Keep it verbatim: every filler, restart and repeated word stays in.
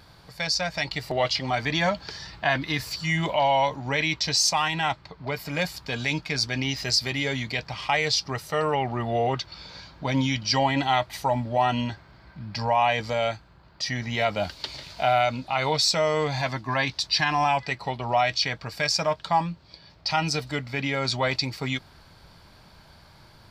Professor, thank you for watching my video. Um, if you are ready to sign up with Lift, the link is beneath this video. You get the highest referral reward when you join up from one driver to the other. Um, I also have a great channel out there called the rideshare professor dot com. Tons of good videos waiting for you.